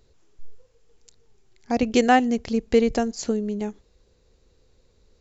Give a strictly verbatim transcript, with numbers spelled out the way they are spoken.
оригинальный клип перетанцуй меня